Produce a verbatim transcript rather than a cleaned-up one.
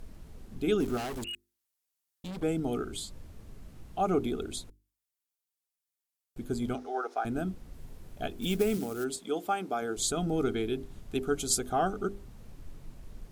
Daily Drive is eBay Motors. Auto dealers. Because you don't know where to find them? At eBay Motors, you'll find buyers so motivated they purchase a car or